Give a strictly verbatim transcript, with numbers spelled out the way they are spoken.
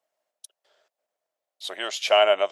So here's China, another